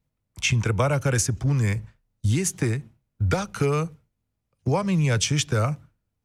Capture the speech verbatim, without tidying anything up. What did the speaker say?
Și întrebarea care se pune este dacă oamenii aceștia